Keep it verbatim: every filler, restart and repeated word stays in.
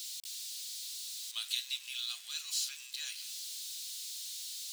Mae gennym ni lawer o ffrindiau.